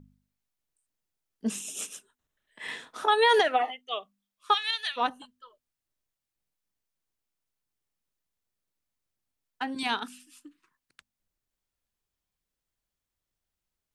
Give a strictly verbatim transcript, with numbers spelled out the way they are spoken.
화면에 많이 떠. 화면에 많이 떠. 아니야.